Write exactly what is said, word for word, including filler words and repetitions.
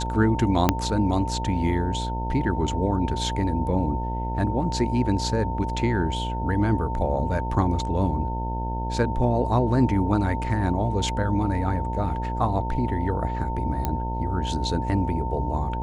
grew to months and months to years, Peter was worn to skin and bone, and once he even said with tears, "Remember, Paul, that promised loan." Said Paul, "I'll lend you when I can all the spare money I have got." Ah, Peter, you're a happy man. Yours is an enviable lot.